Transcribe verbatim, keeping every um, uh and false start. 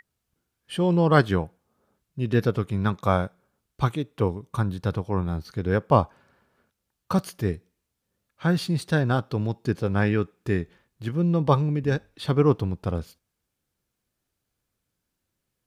小脳ラジオに出た時になんかパキッと感じたところなんですけど、やっぱかつて配信したいなと思ってた内容って自分の番組で喋ろうと思ったら